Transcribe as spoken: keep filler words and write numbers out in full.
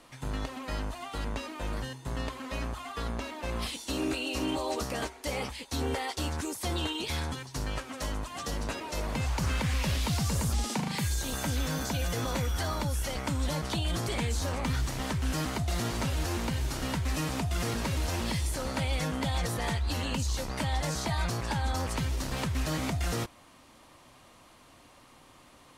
意味も分かっていないくせに信じてもどうせ裏切るでしょそれなら最初からシャウト